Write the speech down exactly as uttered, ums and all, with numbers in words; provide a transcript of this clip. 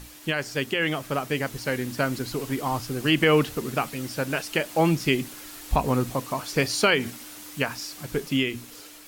you know, as I say, gearing up for that big episode in terms of sort of the art of the rebuild. But with that being said, let's get on to part one of the podcast here. So, yes, I put to you,